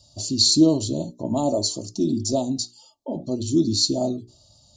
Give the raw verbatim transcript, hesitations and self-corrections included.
beneficiosa, com ara els fertilitzants, o perjudicial